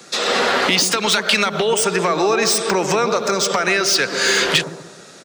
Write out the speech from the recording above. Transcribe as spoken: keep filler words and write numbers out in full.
E estamos aqui na Bolsa de Valores provando a transparência de